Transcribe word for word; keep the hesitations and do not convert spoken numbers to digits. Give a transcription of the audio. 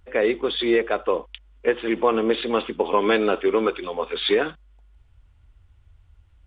δέκα, είκοσι ή εκατό. Έτσι λοιπόν εμείς είμαστε υποχρεωμένοι να τηρούμε την νομοθεσία